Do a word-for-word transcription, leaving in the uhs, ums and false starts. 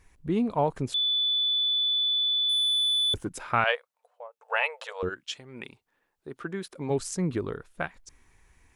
Being all concerned with its high quadrangular chimney, they produced a most singular effect.